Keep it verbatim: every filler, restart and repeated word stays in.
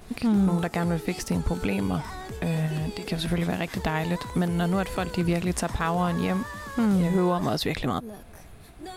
Mm. Nogen, der gerne vil fikse dine problemer. Øh, det kan jo selvfølgelig være rigtig dejligt. Men når nu at folk de virkelig tager poweren hjem, mm. jeg øver mig også virkelig meget.